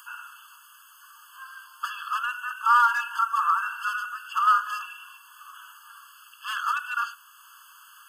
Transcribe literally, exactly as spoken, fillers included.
गलत